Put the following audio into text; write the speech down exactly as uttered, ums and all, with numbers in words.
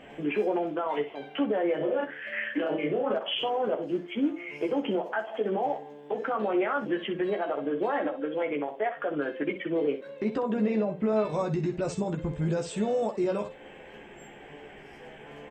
Du jour au lendemain, en laissant tout derrière eux, leur maison, leurs champs, leurs outils, et donc ils n'ont absolument aucun moyen de subvenir à leurs besoins, à leurs besoins élémentaires comme celui de se nourrir. Étant donné l'ampleur des déplacements de population, et alors